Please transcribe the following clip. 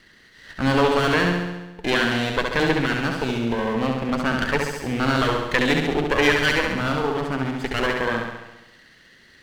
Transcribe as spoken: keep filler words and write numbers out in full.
انا لو غلبان يعني بتكلم مع الناس اللي ممكن مثلا احس ان انا لو اتكلمت وقلت اي حاجه ما هو مثلا هيمسك عليا كلام.